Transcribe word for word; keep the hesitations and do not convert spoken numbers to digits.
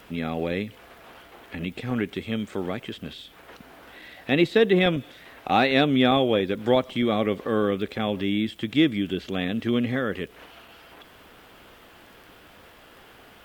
Yahweh, and he counted to him for righteousness. And he said to him, I am Yahweh that brought you out of Ur of the Chaldees to give you this land to inherit it.